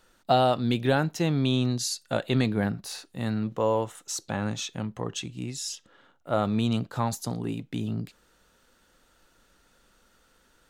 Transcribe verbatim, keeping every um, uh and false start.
Uh, migrante means uh, immigrant in both Spanish and Portuguese, uh, meaning constantly being